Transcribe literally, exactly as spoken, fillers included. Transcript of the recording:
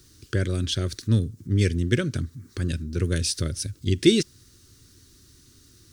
пиар-ландшафт, ну, мир не берем, там, понятно, другая ситуация. И ты